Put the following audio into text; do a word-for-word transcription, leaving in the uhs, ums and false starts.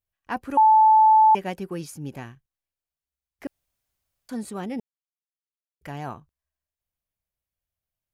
앞으로 가 되고 있습니다. 그 선수와는 까요?